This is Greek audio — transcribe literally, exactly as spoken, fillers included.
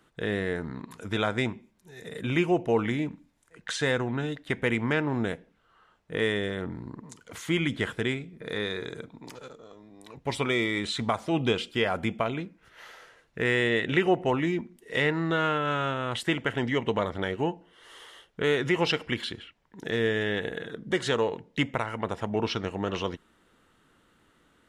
Ε, δηλαδή, λίγο πολύ ξέρουν και περιμένουν ε, φίλοι και εχθροί, ε, πώς το λέει, συμπαθούντες και αντίπαλοι, ε, λίγο πολύ ένα στυλ παιχνιδιού από τον Παναθηναϊκό, ε, δίχως εκπλήξεις. Ε, δεν ξέρω τι πράγματα θα μπορούσε ενδεχομένως να δει.